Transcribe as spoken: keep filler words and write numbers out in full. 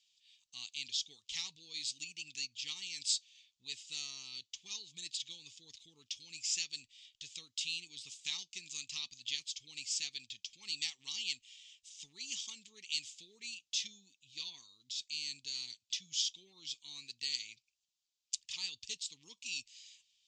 uh, and a score. Cowboys leading the Giants with uh, twelve minutes to go in the fourth quarter, twenty-seven to thirteen. It was the Falcons on top of the Jets, twenty-seven to twenty. Matt Ryan, three hundred forty-two yards and uh, two scores on the day. Kyle Pitts, the rookie,